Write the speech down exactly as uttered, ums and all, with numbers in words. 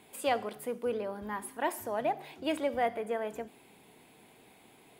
Все огурцы были у нас в рассоле. Если вы это делаете